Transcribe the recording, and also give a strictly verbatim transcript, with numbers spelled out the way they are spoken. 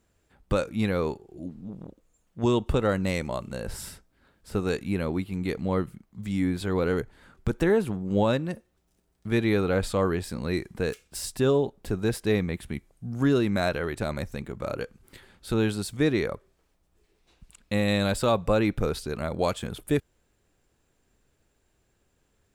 but, you know, we'll put our name on this so that, you know, we can get more views or whatever. But there is one video that I saw recently that still to this day makes me really mad every time I think about it. So there's this video, and I saw a buddy post it, and I watched it. It was fifty